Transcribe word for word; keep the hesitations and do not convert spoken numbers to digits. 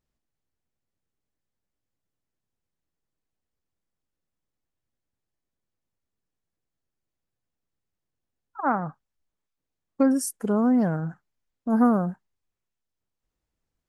Ah, coisa estranha. Aham.